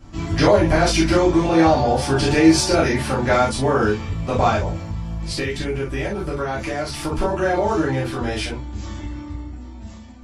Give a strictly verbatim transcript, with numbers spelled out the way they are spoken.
Join Pastor Joe Guglielmo for today's study from God's Word, the Bible. Stay tuned at the end of the broadcast for program ordering information.